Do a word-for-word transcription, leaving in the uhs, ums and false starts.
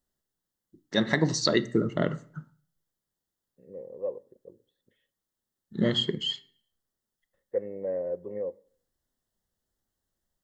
كان حاجة في الصعيد كده مش عارف. آه، غلط يلا. ماشي ماشي. كان آه، دمياط.